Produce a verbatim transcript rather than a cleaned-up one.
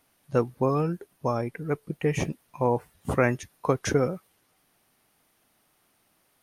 The worldwide reputation of French couture.